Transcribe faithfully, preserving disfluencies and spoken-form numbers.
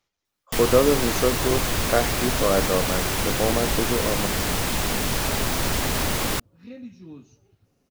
خدا به موسی گفت قحطی خواهد آمد، به قومت بگو آمین.